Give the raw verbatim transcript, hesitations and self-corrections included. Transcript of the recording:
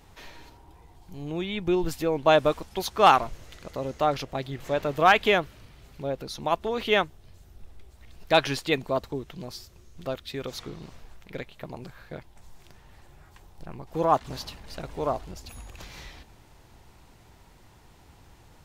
Ну и был сделан байбек от Тускара, который также погиб в этой драке, в этой суматохе. Как же стенку откроют у нас дарксировскую игроки команды ХХ. Прям аккуратность, вся аккуратность.